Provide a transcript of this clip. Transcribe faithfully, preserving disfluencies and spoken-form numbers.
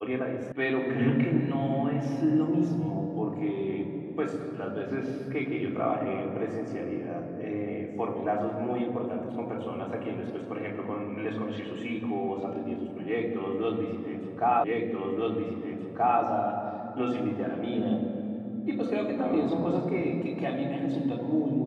Socialize, pero creo que no es lo mismo porque, pues, las veces que, que yo trabajé en presencialidad, eh, formé lazos muy importantes con personas a quienes, pues, por ejemplo, con, les conocí sus hijos, aprendí de sus proyectos, los visité en su casa, proyectos, los visité en su casa, los invité a la mía. Y pues creo que también son cosas que, que, que a mí me resultan muy, muy